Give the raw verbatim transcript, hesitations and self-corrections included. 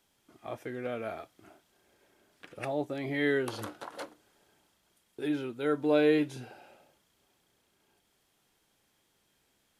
I'll figure that out. The whole thing here is, these are their blades.